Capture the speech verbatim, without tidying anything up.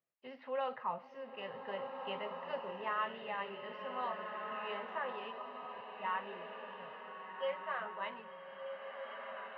就是除了考试给了给给的各种压力啊，有的时候语言上也有压力，真的，时间上管理